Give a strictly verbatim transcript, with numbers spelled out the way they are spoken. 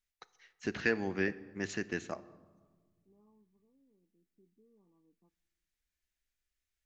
C'est très mauvais, mais c'était ça. Mais en vrai, euh, les T deux, on n'avait pas